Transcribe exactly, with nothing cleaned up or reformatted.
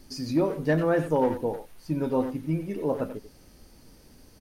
decisió ja no és del autor, sinó del qui tingui la patent.